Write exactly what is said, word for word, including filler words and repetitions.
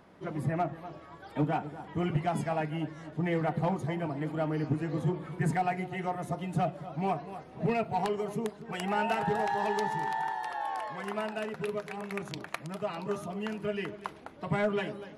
विषयमा एउटा टोल विकासका लागि कुनै एउटा ठाउँ छैन भन्ने कुरा मैले बुझेको छु। त्यसका लागि के गर्न सकिन्छ म पूर्ण पहल गर्छु, म इमानदारपूर्वक पहल गर्छु, म इमानदारीपूर्वक काम गर्छु। हुन त हाम्रो संयन्त्रले तपाईहरुलाई